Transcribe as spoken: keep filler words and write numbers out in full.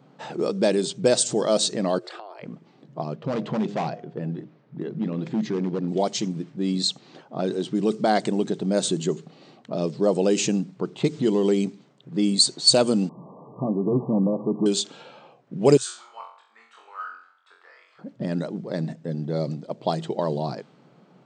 that is best for us in our time, uh, twenty twenty-five. And, you know, in the future, anyone watching the, these, uh, as we look back and look at the message of, of Revelation, particularly these seven congregational messages, what is what we need to learn today and, and, and um, apply to our life?